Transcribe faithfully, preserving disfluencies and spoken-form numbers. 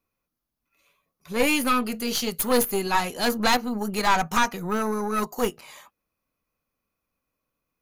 Please don't get this shit twisted. Like, us black people get out of pocket real, real, real quick.